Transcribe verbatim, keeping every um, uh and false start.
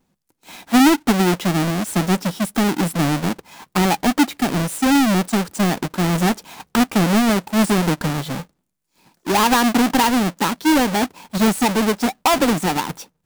Hneď po vyučovaní sa deti chystali ísť na obed, ale opička im silnou mocou chcela ukázať, aké nové kúzlo dokáže. Ja vám pripravím taký obed, že sa budete oblizovať,